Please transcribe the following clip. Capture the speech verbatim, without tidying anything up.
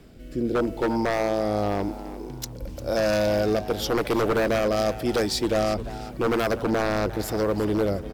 Tindrem com a eh, la persona que inaugurarà la fira i serà nomenada com a crestadora molinera.